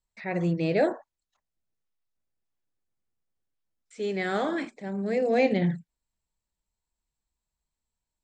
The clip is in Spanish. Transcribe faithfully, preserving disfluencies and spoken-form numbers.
Jardinero. Sí, ¿no? Está muy buena.